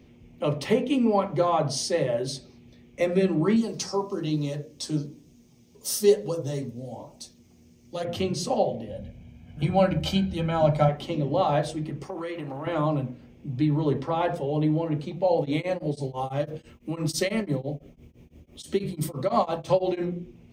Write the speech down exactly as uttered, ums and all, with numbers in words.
of taking what God says and then reinterpreting it to fit what they want, like King Saul did. He wanted to keep the Amalekite king alive so he could parade him around and be really prideful, and he wanted to keep all the animals alive when Samuel, speaking for God, told him